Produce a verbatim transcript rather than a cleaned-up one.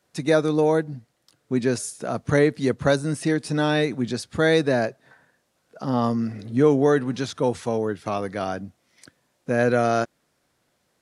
Together, Lord, we just uh, pray for your presence here tonight. We just pray that um, your word would just go forward, Father God, that uh,